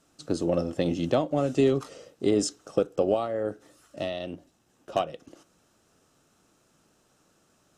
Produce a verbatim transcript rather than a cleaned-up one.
because one of the things you don't want to do is clip the wire and cut it.